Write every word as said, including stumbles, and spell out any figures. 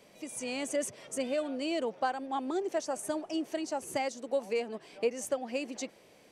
Deficiências se reuniram para uma manifestação em frente à sede do governo. Eles estão reivindicando